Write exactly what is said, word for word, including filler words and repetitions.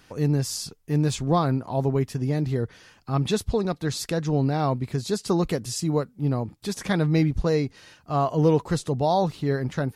in this in this run all the way to the end here. I'm just pulling up their schedule now because just to look at to see what, you know, just to kind of maybe play uh, a little crystal ball here and try and